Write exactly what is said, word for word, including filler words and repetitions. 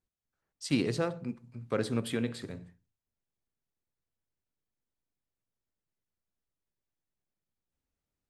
Sí, esa mm, parece una opción excelente.